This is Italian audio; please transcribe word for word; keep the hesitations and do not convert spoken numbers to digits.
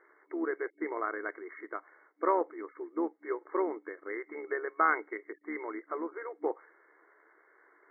misure per stimolare la crescita. Proprio sul doppio fronte, rating delle banche e stimoli allo sviluppo,